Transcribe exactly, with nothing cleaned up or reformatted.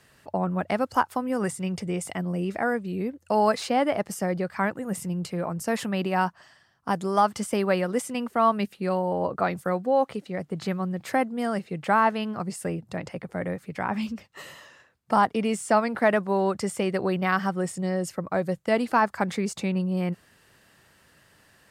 on whatever platform you're listening to this and leave a review, or share the episode you're currently listening to on social media. I'd love to see where you're listening from. If you're going for a walk, if you're at the gym on the treadmill, if you're driving. Obviously, don't take a photo if you're driving. But it is so incredible to see that we now have listeners from over thirty-five countries tuning in.